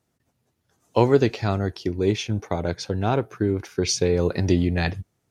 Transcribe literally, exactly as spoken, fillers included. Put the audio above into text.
Over-the-counter chelation products are not approved for sale in the United States.